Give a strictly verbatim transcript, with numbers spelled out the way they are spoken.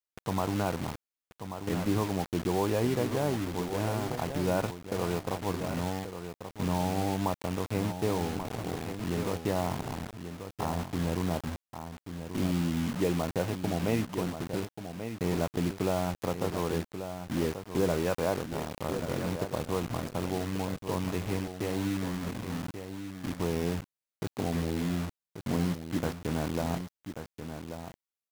tomar un arma. Él dijo como que yo voy a ir allá y voy a ayudar, pero de otra forma, no, no matando gente o, o yendo hacia a empuñar un arma. Y, y el man se hace como médico, entonces eh, la película trata sobre eso y es de la vida real, o sea, realmente pasó, el man salvó un montón de gente ahí y fue pues, como muy, muy inspiracional la, inspiracional la